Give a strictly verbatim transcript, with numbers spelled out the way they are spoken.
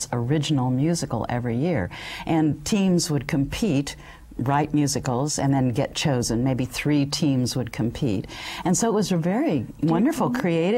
original musical every year. And teams would compete, write musicals, and then get chosen. Maybe three teams would compete. And so it was a very wonderful, creative